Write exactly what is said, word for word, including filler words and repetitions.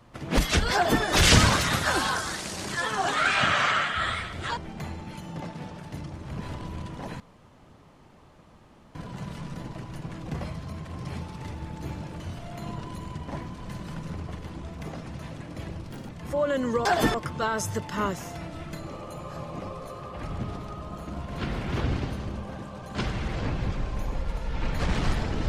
Fallen rock, rock bars the path.